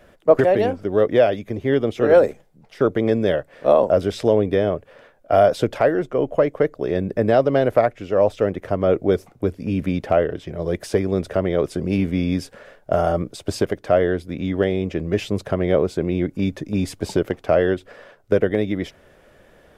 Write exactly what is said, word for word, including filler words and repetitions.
Oh, gripping can you? the road. Yeah, you can hear them sort really? of chirping in there oh. as they're slowing down. Uh, so tires go quite quickly, and, and now the manufacturers are all starting to come out with, with E V tires. You know, like Salen's coming out with some E Vs, um, specific tires, the E-Range, and Michelin's coming out with some E, e, e specific tires that are going to give you